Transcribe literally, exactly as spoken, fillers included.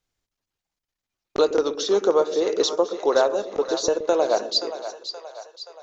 La traducció que va fer és poc acurada però té certa elegància.